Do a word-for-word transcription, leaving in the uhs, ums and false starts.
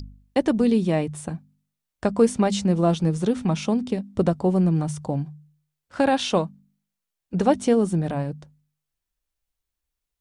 Это были яйца. Какой смачный влажный взрыв мошонки под окованным носком. Хорошо. Два тела замирают.